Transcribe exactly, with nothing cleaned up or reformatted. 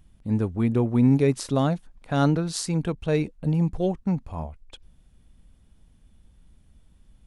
In the widow Wingate's life, candles seem to play an important part.